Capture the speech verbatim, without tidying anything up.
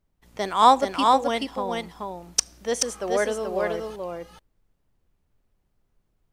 Then all the then people, all the went, people home. went home. This is the, this word, is of the, the word of the Lord.